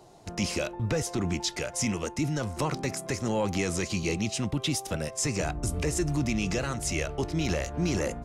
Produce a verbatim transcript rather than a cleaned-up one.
Тиха, без турбичка, с иновативна Vortex технология за хигиенично почистване. Сега с десет години гаранция от Миле. Миле.